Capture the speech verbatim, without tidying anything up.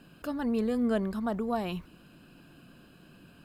ก็มันมีเรื่องเงินเข้ามาด้วย